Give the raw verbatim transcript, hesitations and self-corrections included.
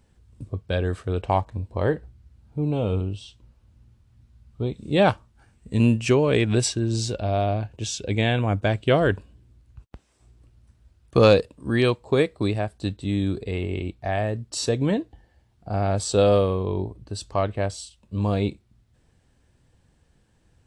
but better for the talking part. Who knows? But yeah, enjoy. This is uh, just, again, my backyard. But real quick, we have to do a ad segment. Uh, so this podcast might